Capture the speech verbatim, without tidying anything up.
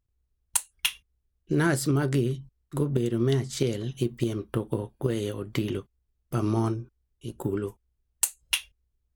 Nas magi gubedo me acel i piem tuko gweyo odilo pa mon i kulu.